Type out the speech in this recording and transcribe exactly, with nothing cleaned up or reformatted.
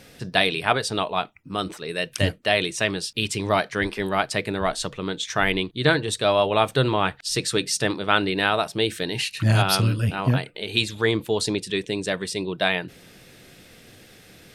daily. Habits are not like monthly, they're, they're yeah. daily. Same as eating right, drinking right, taking the right supplements, training. You don't just go, oh, well, I've done my six week stint with Andy now, that's me finished. Yeah, absolutely. Um, now yeah. I, he's reinforcing me to do things every single day. And